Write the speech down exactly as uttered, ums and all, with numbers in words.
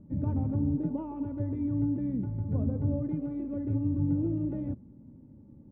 கடலுண்டு வானவெளியுண்டு பல கோடி உயிர்கள் இங்குண்டு